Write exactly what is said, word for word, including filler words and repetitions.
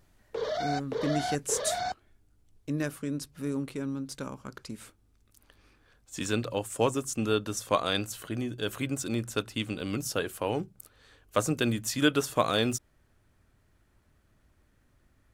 äh, bin ich jetzt in der Friedensbewegung hier in Münster auch aktiv. Sie sind auch Vorsitzende des Vereins Friedensinitiativen im Münster e V Was sind denn die Ziele des Vereins?